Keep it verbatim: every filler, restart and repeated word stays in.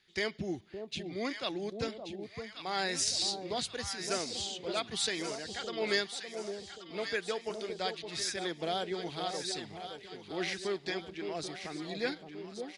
Tempo de muita luta, mas nós precisamos olhar para o Senhor e a cada momento não perder a oportunidade de celebrar e honrar ao Senhor. Hoje foi o tempo de nós em família,